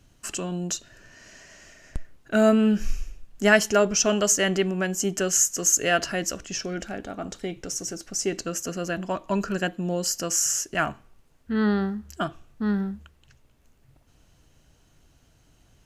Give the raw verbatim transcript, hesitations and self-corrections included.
Und ähm, ja, ich glaube schon, dass er in dem Moment sieht, dass, dass er teils auch die Schuld halt daran trägt, dass das jetzt passiert ist, dass er seinen Ro- Onkel retten muss, dass, ja. Hm. Ah. Hm.